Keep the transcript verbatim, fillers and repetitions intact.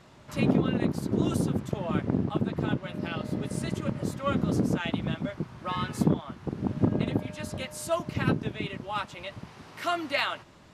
take you on an exclusive tour of the Cudworth House with Scituate Historical Society member Ron Swan. And if you just get so captivated watching it, come down.